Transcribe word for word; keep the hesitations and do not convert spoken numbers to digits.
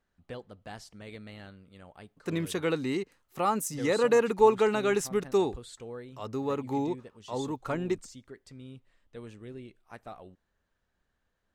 ಹತ್ತು ನಿಮಿಷಗಳಲ್ಲಿ ಫ್ರಾನ್ಸ್ ಎರಡೆರಡು ಗೋಲ್ಗಳನ್ನ ಗಳಿಸ್ಬಿಡ್ತು. ಅದುವರೆಗೂ ಅವರು ಖಂಡಿತ